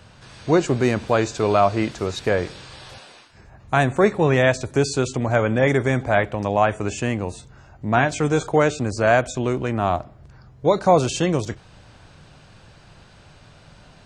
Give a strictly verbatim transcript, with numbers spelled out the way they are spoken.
which would be in place to allow heat to escape. I am frequently asked if this system will have a negative impact on the life of the shingles. My answer to this question is absolutely not. What causes shingles to